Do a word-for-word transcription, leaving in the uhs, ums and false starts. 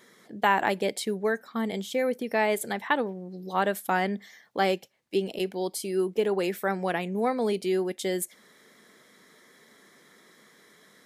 that I get to work on and share with you guys, and I've had a lot of fun, like being able to get away from what I normally do, which is